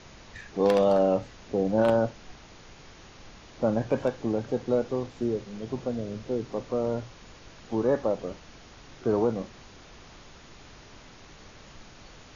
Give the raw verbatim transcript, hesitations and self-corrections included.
Wow, suena tan espectacular este plato, sí, es un acompañamiento de papa, puré de papa. Pero bueno,